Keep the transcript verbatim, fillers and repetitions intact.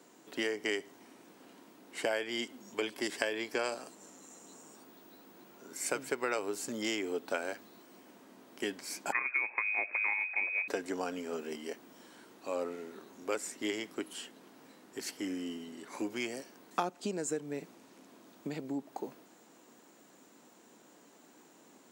होती है कि शायरी, बल्कि शायरी का सबसे बड़ा हुस्न यही होता है कि तर्जुमानी हो रही है, और बस यही कुछ इसकी खूबी है। आपकी नज़र में महबूब को